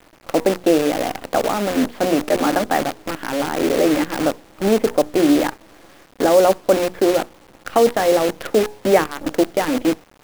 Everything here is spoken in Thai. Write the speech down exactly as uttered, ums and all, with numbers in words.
เขาเป็นเกย์แหละแต่ว่ามันสนิทกันมาตั้งแต่แบบมหาลัยอะไรอย่างเงี้ยค่ะแบบยี่สิบกว่าปีอะแล้วแล้วคนนี้คือแบบเข้าใจเราทุกอย่างทุกอย่างที่